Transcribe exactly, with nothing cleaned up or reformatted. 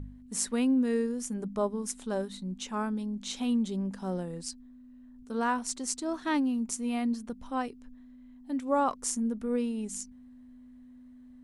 The swing moves and the bubbles float in charming, changing colours. The last is still hanging to the end of the pipe and rocks in the breeze.